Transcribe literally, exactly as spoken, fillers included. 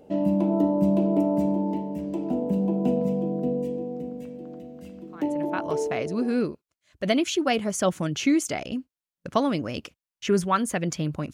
Clients in a fat loss phase, woohoo. But then if she weighed herself on Tuesday, the following week, she was one seventeen point